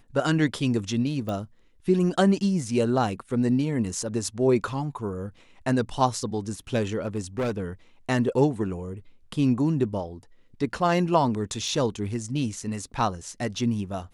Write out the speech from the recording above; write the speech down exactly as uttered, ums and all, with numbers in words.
The Under-King of Geneva, feeling uneasy alike from the nearness of this boy-conqueror and the possible displeasure of his brother and overlord, King Gundebald, declined longer to shelter his niece in his palace at Geneva.